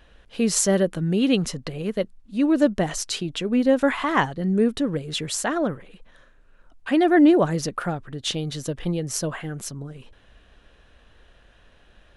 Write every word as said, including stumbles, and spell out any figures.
He said at the meeting today that you were the best teacher we'd ever had and moved to raise your salary. I never knew Isaac Cropper to change his opinions so handsomely.